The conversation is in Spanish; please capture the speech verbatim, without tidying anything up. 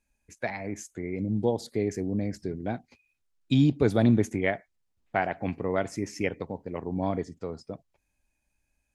está este, en un bosque, según esto, ¿verdad? Y pues van a investigar para comprobar si es cierto como que los rumores y todo esto.